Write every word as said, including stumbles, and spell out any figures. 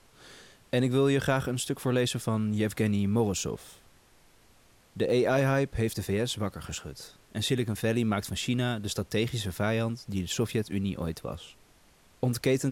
En ik wil je graag een stuk voorlezen van Yevgeny Morozov. De A I-hype heeft de V S wakker geschud. En Silicon Valley maakt van China de strategische vijand die de Sovjet-Unie ooit was. Ontketend